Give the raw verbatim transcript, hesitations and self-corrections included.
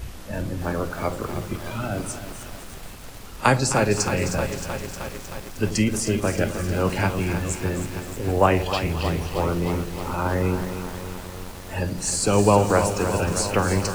and in my recovery, because I've decided today that the deep sleep I get from no caffeine has been life-changing for me. I am so well rested that I'm starting to